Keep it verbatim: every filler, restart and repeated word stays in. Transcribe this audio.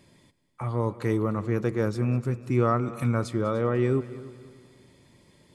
Ah, ok, bueno, fíjate que hacen un festival en la ciudad de Valledupar